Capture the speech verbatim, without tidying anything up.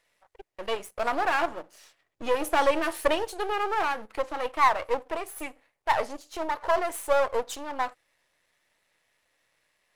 Eu namorava. E eu instalei na frente do meu namorado, porque eu falei, cara, eu preciso... Tá, a gente tinha uma coleção, eu tinha uma